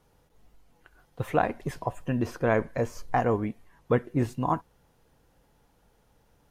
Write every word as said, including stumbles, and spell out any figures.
The flight is often described as arrowy, but is not.